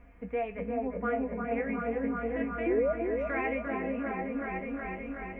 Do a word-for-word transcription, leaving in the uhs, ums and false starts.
today that you will find some very consistent strategies